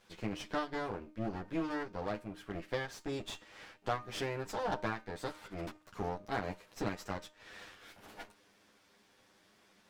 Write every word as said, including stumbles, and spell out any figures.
The King of Chicago and Bueller Bueller, The Life Moves Pretty Fast speech, Doctor Shane, it's all back there, so that's I mean, cool. I like it. It's a nice touch.